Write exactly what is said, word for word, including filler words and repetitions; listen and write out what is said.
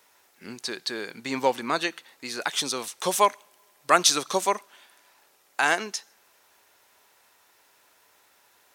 to, to be involved in magic. These are actions of kufr, branches of kufr. And